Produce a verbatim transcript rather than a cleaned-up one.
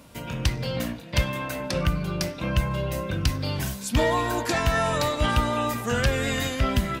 Smoke